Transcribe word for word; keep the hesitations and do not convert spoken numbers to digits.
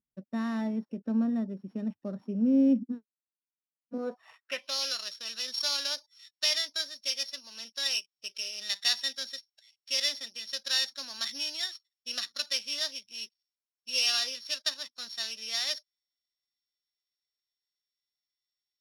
libertades, que toman las decisiones por sí mismos, que todo lo resuelven solos, pero entonces llega ese momento de, de que en la casa entonces quieren sentirse otra vez como más niños y más protegidos y, y, y evadir ciertas responsabilidades